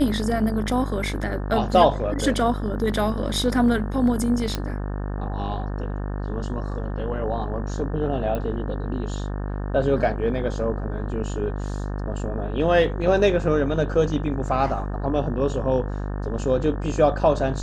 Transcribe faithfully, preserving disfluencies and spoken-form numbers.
影是在那个昭和时代，呃，哦、昭和是昭和，对昭和是他们的泡沫经济时代。哦，对，什么什么和，对我也忘了，我不是不是很了解日本的历史，但是我感觉那个时候可能就是怎么说呢？因为因为那个时候人们的科技并不发达，他们很多时候怎么说就必须要靠山吃